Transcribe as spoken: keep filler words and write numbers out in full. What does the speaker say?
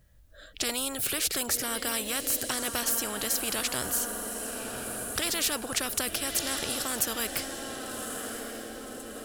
Jenin, Flüchtlingslager, jetzt eine Bastion des Widerstands. Britischer Botschafter kehrt nach Iran zurück.